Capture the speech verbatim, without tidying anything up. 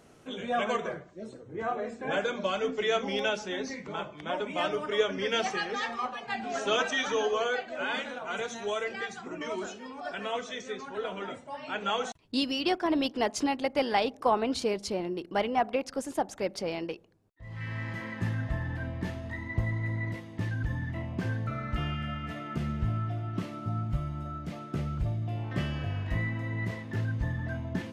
Madam Bhanupriya Meena says, Madam Bhanupriya Meena says, search is over and arrest warrant is produced. And now she says, hold on, hold on. And now ఈ video కానీ మీకు నచ్చినట్లయితే like, comment, share చేయండి. మరిన్ని updates కోసం subscribe చేయండి.